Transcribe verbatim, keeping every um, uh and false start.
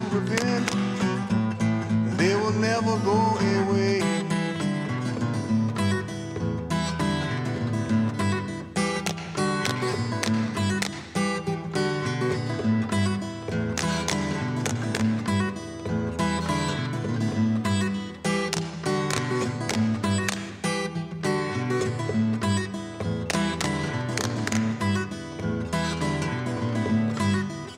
repent, they will never go away.